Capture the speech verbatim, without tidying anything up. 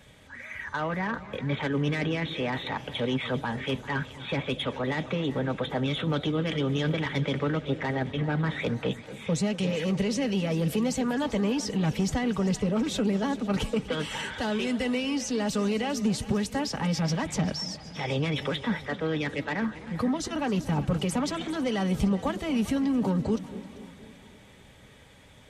Ahora en esa luminaria se asa chorizo, panceta, se hace chocolate y bueno, pues también es un motivo de reunión de la gente del pueblo, que cada vez va más gente. O sea que entre ese día y el fin de semana tenéis la fiesta del colesterol, Soledad, porque también tenéis las hogueras dispuestas a esas gachas. La leña dispuesta, está todo ya preparado. ¿Cómo se organiza? Porque estamos hablando de la decimocuarta edición de un concurso